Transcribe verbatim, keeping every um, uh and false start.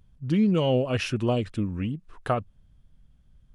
Do you know I should like to reap, cut